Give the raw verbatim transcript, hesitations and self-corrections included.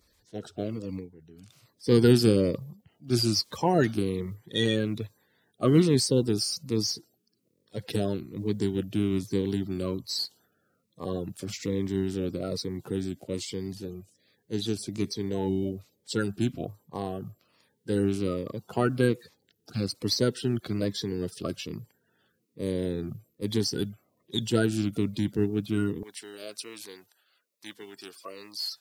So explain to them what we're doing. So there's a this is card game, and I originally saw this this account. What they would do is they'll leave notes um, for strangers, or they ask them crazy questions, and it's just to get to know certain people. Um, there's a, a card deck has perception, connection, and reflection, and it just it, it drives you to go deeper with your with your answers and deeper with your friends.